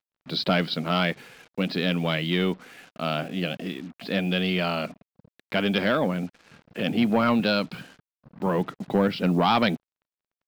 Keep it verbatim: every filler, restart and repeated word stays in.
to Stuyvesant High, went to N Y U, uh, you know, and then he uh, got into heroin, and he wound up broke, of course, and robbing